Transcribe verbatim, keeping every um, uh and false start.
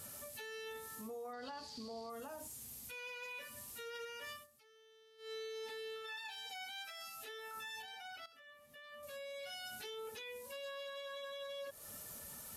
more or less, more or less.